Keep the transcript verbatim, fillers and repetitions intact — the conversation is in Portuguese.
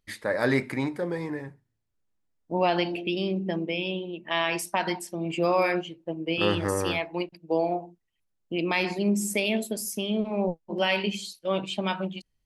Está... Alecrim também, né? O alecrim também, a espada de São Jorge também, assim, Aham. é muito bom. E- Mas o incenso, assim, o- lá eles chamavam de